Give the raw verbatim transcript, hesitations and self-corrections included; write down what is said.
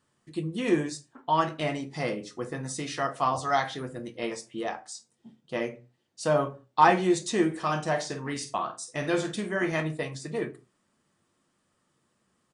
you can use on any page within the C sharp files or actually within the A S P X. Okay, so I've used two, context and response, and those are two very handy things to do.